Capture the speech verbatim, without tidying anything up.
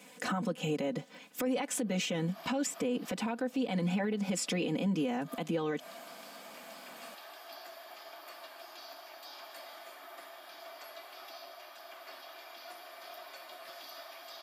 complicated. For the exhibition, Post-Date, Photography and Inherited History in India at the Ulrich